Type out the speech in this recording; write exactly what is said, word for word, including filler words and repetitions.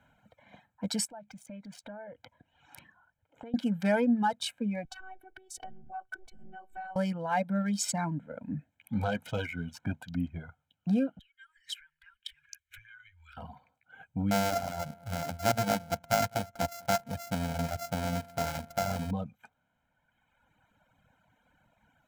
I'd just like to say to start, thank you very much for your time, Fabrice, and welcome to the Mill Valley Library Sound Room. My pleasure. It's good to be here. You, you know this room, don't you? Very well. We uh, visited the practice for a month.